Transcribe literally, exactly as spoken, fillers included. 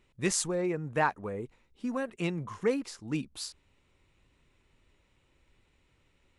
This way and that way he went in great leaps.